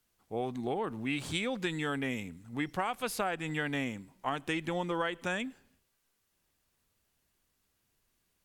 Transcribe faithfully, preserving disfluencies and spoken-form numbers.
Oh, Lord, we healed in your name. We prophesied in your name. Aren't they doing the right thing?